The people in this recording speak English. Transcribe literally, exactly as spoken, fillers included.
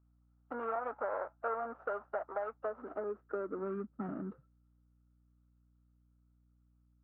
In the article, Owen says that life doesn't always go the way you planned.